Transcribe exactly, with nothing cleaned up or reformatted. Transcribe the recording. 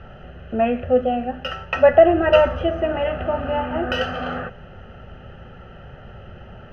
Melt हो जाएगा। Butter हमारा अच्छे से मेल्ट हो गया है।